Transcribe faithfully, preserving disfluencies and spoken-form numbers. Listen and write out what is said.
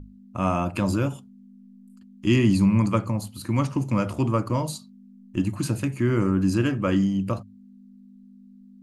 à quinze heures et ils ont moins de vacances. Parce que moi, je trouve qu'on a trop de vacances et du coup, ça fait que euh, les élèves, bah, ils partent